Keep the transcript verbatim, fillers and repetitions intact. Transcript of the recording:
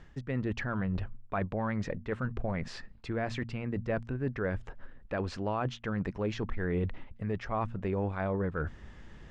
has been determined by borings at different points to ascertain the depth of the drift that was lodged during the glacial period in the trough of the Ohio River.